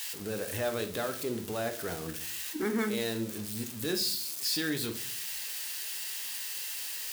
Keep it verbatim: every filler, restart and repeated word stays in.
that have a darkened background. Mm-hmm. And th- this series of